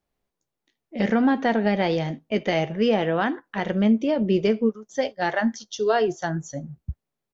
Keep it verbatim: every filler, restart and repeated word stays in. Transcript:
Erromatar garaian eta Erdi Aroan Armentia bidegurutze garrantzitsua izan zen.